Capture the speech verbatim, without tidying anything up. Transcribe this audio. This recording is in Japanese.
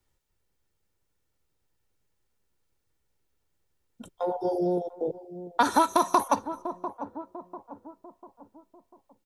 おー。あはははは